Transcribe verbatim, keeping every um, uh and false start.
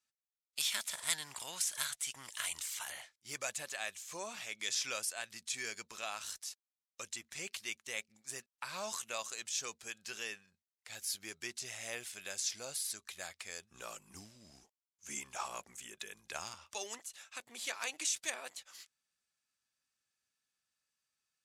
Ich hatte einen großartigen Einfall. Jemand hat ein Vorhängeschloss an die Tür gebracht. Und die Picknickdecken sind auch noch im Schuppen drin. Kannst du mir bitte helfen, das Schloss zu knacken? Nanu, wen haben wir denn da? Bones hat mich hier eingesperrt.